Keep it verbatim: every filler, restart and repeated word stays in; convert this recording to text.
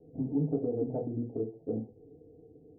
und unter der Rentabilität drin.